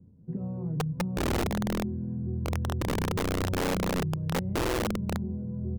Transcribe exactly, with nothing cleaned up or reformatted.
garden puppy.